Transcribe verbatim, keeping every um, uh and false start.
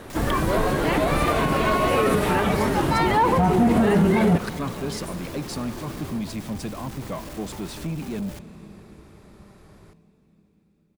Klagtes aan die uitsaai klagtekommissie van Suid-Afrika, Posbus vier een